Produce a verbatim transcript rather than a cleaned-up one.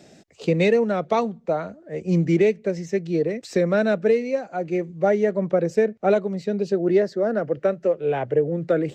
genere una pauta eh, indirecta, si se quiere, semana previa a que vaya a comparecer a la Comisión de Seguridad Ciudadana. Por tanto, la pregunta legislativa